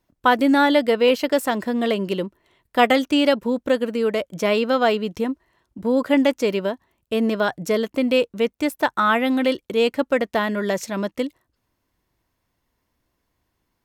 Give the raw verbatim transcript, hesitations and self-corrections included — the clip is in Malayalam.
പതിനാല് ഗവേഷകസംഘങ്ങളെങ്കിലും കടൽത്തീരഭൂപ്രകൃതിയുടെ ജൈവവൈവിധ്യം, ഭൂഖണ്ഡച്ചരിവ് എന്നിവ ജലത്തിന്റെ വ്യത്യസ്ത ആഴങ്ങളിൽ രേഖപ്പെടുത്താനുള്ള ശ്രമത്തിൽ